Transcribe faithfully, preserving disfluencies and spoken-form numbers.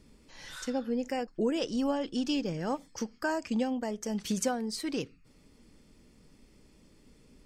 제가 보니까 올해 이월 일일에요. 국가균형발전 비전 수립.